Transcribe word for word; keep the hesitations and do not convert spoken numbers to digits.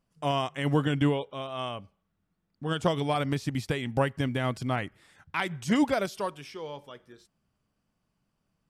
uh, and we're gonna do a. Uh, we're gonna talk a lot of Mississippi State and break them down tonight. I do got to start the show off like this.